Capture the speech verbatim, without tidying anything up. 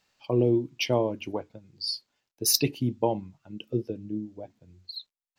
Hollow charge weapons, the sticky bomb and other new weapons.